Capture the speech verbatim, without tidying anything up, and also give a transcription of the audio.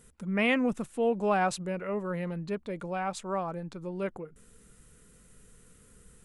The man with the full glass bent over him and dipped a glass rod into the liquid.